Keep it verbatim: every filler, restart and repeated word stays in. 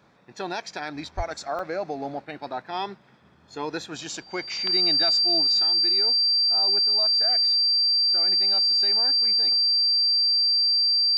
Until next time, these products are available at lowmo paintball dot com. So this was just a quick shooting in decibel sound video uh, with the Luxe X. So anything else to say, Mark? What do you think?